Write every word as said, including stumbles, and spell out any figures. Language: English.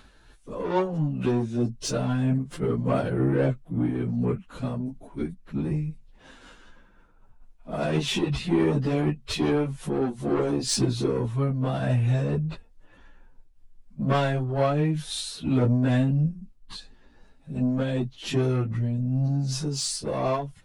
If only the time for my requiem would come quickly, I should hear their tearful voices over my head, my wife's lament, and my children's soft